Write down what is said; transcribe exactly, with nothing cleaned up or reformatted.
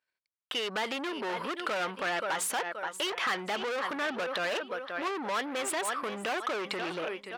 কেইবাদিনো বহুত গৰম পৰাৰ পাছত এই ঠাণ্ডা বৰষুণৰ বতৰে মোৰ মন মেজাজ সুন্দৰ কৰি তুলিলে।